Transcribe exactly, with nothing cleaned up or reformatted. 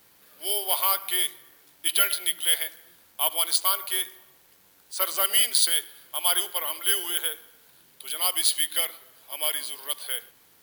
वो वहाँ के एजेंट निकले हैं। अफगानिस्तान के सरजमीन से हमारे ऊपर हमले हुए हैं। तो जनाब स्पीकर, हमारी ज़रूरत है